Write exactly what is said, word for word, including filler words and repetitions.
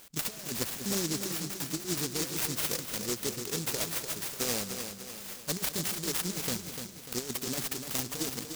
Besides, the family decisions to do the relationship and with different interests is formed, and this contributes nothing towards domestic tranquility.